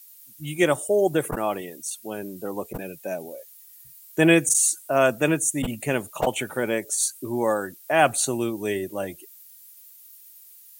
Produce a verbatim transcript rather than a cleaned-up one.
you get a whole different audience when they're looking at it that way. Then it's uh, then it's the kind of culture critics who are absolutely like